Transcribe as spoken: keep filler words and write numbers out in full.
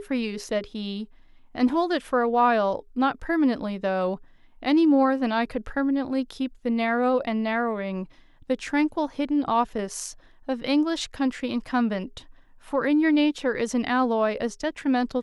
for you," said he, "and hold it for a while, not permanently, though, any more than I could permanently keep the narrow and narrowing, the tranquil hidden office of English country incumbent, for in your nature is an alloy as detrimental